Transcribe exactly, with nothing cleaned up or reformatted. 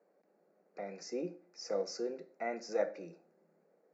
Pansy Selsun and Zappy